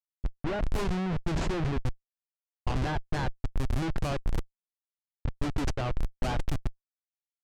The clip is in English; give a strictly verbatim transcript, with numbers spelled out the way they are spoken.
referee's decision on that match was because we just got last